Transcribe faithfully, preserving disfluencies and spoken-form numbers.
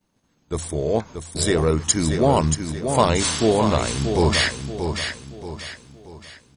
The four zero two one five four nine Bush.